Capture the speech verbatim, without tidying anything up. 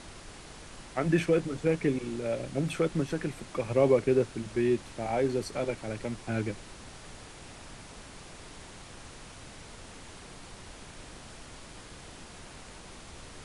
عندي شوية مشاكل آه، عندي شوية مشاكل في الكهرباء كده في البيت، فعايز أسألك على كام حاجة.